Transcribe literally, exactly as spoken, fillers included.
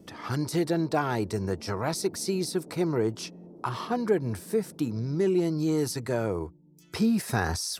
hunted and died in the Jurassic seas of Kimmeridge one hundred fifty million years ago. P FAS